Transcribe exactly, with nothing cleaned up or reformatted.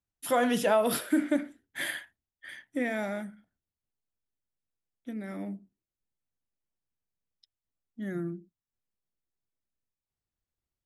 Freue mich auch. Ja, genau. Ja.